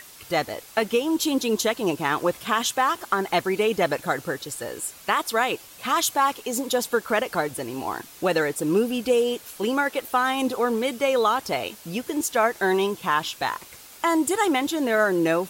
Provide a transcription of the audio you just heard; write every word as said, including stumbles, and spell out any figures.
Debit, a game-changing checking account with cash back on everyday debit card purchases. That's right, cash back isn't just for credit cards anymore. Whether it's a movie date, flea market find, or midday latte, you can start earning cash back. And did I mention there are no